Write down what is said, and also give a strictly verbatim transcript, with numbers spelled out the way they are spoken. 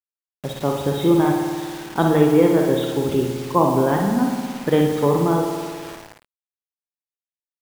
Està obsessionat amb la idea de descobrir com l'ànima pren forma al